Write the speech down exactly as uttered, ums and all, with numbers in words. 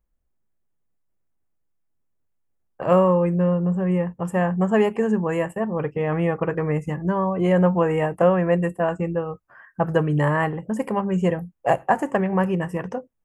Oh, no, no sabía. O sea, no sabía que eso se podía hacer porque a mí me acuerdo que me decían, no, yo ya no podía. Todo mi mente estaba haciendo abdominales. No sé qué más me hicieron. Ha- Haces también máquinas, ¿cierto?